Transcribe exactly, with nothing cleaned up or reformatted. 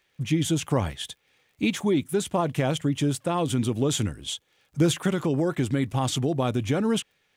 Jesus Christ. Each week, this podcast reaches thousands of listeners. This critical work is made possible by the generous